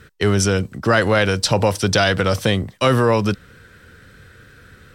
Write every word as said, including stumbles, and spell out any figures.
it was a great way to top off the day. But I think overall the